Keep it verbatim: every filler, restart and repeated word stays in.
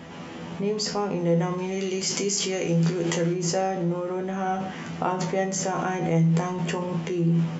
Names found in the nominees' list this year include Theresa Noronha, Alfian Sa'at and Tan Chong Tee.